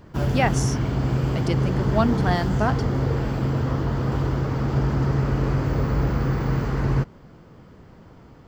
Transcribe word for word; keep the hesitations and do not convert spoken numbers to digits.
Yes, I did think of one plan, but...